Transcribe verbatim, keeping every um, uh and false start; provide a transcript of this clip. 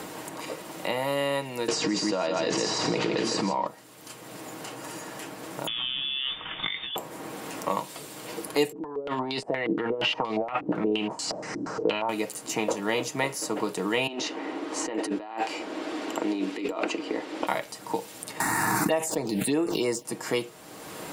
And let's resize it to make it a bit smaller. Uh, oh. If for whatever reason you're not showing up, that means now you have to change the arrangement. So go to range, send to back. I need a big object here. Alright, cool. Next thing to do is to create